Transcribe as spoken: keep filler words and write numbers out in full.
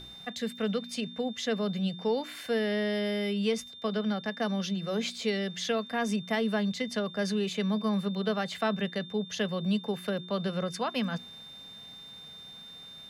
Czy w produkcji półprzewodników jest podobno taka możliwość? Przy okazji Tajwańczycy, okazuje się, mogą wybudować fabrykę półprzewodników pod Wrocławiem.